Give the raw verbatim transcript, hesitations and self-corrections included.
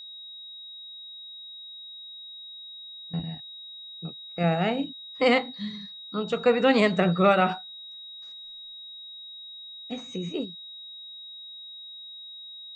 Eh, ok. Non ci ho capito niente ancora. Eh sì, sì.